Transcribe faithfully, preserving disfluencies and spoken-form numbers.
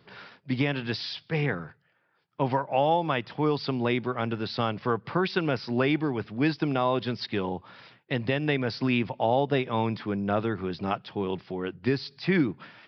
began to despair over all my toilsome labor under the sun. For a person must labor with wisdom, knowledge, and skill, and then they must leave all they own to another who has not toiled for it. This too